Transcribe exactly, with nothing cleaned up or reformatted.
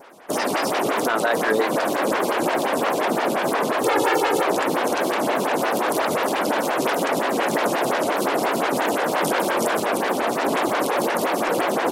It's not that great.